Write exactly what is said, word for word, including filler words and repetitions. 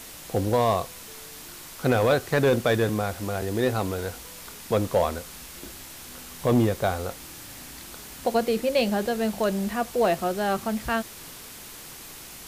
ผมก็ขนาดว่าแค่เดินไปเดินมาธรรมดายังไม่ได้ทำเลยนะวันก่อนอ่ะก็มีอาการแล้วปกติพี่เน่งเขาจะเป็นคนถ้าป่วยเขาจะค่อนข้าง